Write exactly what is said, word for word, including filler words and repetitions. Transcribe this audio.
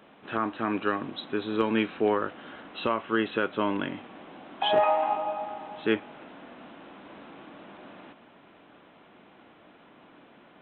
Tom Tom drums. This is only for soft resets only. So, see?